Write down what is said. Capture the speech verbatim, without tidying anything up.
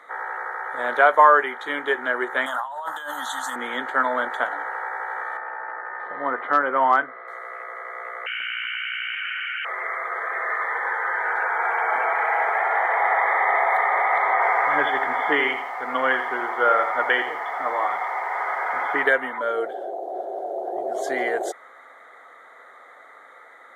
And I've already tuned it and everything, and all I'm doing is using the internal antenna. So I want to turn it on. As you can see, the noise is uh, abated a lot. In C W mode, you can see it's